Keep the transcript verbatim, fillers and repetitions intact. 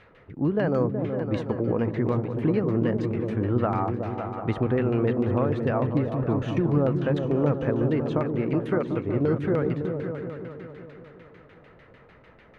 I udlandet, hvis forbrugerne køber flere udenlandske fødevarer. Hvis modellen med den højeste afgift på syv hundrede og halvtreds kroner per udledt ton bliver indført, så vil det medføre et